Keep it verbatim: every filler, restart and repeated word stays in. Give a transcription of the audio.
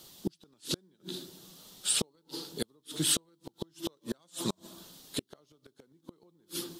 уште наследниот совет, Европски совет, во кој што јасно ќе кажа дека никој од нив